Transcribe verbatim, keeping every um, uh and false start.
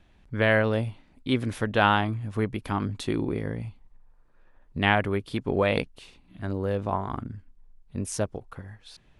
Verily, even for dying have we become too weary. Now do we keep awake and live on in sepulchres.